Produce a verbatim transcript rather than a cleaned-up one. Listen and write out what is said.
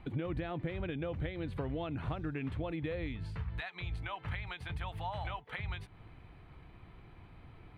with no down payment and no payments for one hundred twenty days. That means no payments until fall. No payments